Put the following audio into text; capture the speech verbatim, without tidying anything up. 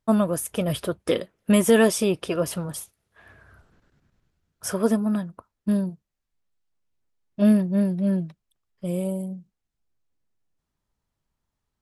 花が好きな人って珍しい気がします。そうでもないのか。うん。うんうんうん。ええ